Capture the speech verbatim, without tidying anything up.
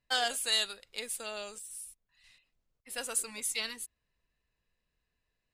hacer esos, esas asumiciones.